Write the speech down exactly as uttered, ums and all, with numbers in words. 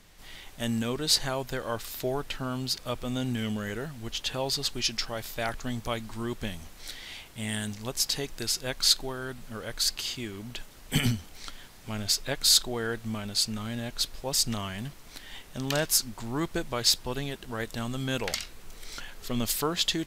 And notice how there are four terms up in the numerator, which tells us we should try factoring by grouping. And let's take this x squared, or x cubed, minus x squared minus nine x plus nine, and let's group it by splitting it right down the middle. From the first two